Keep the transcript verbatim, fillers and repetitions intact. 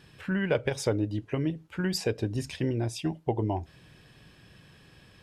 Plus la personne est diplômée, plus cette discrimination augmente.